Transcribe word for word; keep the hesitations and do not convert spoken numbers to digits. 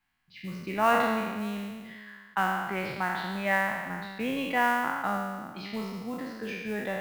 Ich muss die Leute mitnehmen, äh, vielleicht manche mehr, manche weniger. Ähm, ich muss ein gutes Gespür dafür